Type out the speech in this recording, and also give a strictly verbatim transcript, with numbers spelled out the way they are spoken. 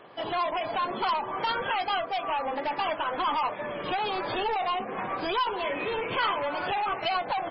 这时候会刚靠刚带到这个我们的拜访号哈，所以请我们只要眼睛看，我们千万不要动。